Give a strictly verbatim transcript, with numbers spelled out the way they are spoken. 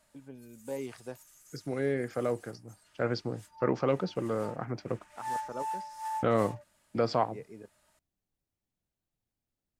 البايخ ده اسمه ايه؟ فلوكس ده مش عارف اسمه ايه. فاروق فلوكس ولا احمد فلوكس؟ احمد فلوكس. اه ده صعب. ايه ده؟